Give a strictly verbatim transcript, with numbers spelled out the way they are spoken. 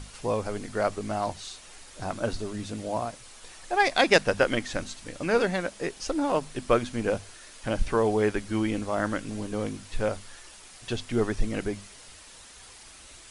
flow, having to grab the mouse um, as the reason why. And I, I get that. That makes sense to me. On the other hand, it, somehow it bugs me to kind of throw away the G U I environment and windowing to just do everything in a big